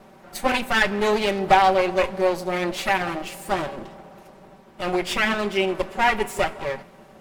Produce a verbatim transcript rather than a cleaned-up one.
twenty-five million dollars Let Girls Learn Challenge Fund. And we're challenging the private sector